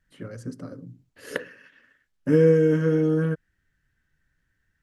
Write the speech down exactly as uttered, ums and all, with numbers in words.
Sur U R S S, t'as raison. Euh,